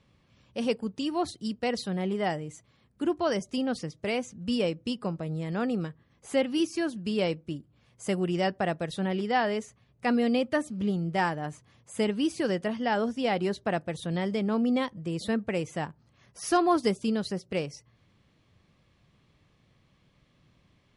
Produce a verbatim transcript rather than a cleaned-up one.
Ejecutivos y personalidades. Grupo Destinos Express V I P Compañía Anónima. Servicios V I P. Seguridad para personalidades. Camionetas blindadas. Servicio de traslados diarios para personal de nómina de su empresa. Somos Destinos Express.